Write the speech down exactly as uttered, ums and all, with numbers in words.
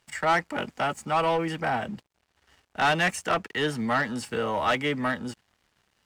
track, but that's not always bad. Uh, next up is Martinsville. I gave Martinsville